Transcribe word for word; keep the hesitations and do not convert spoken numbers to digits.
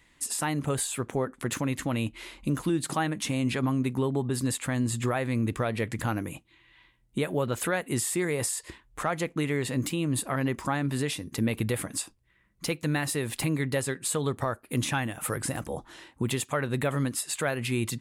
Signpost's report for twenty twenty includes climate change among the global business trends driving the project economy. Yet while the threat is serious, project leaders and teams are in a prime position to make a difference. Take the massive Tengger Desert Solar Park in China, for example, which is part of the government's strategy to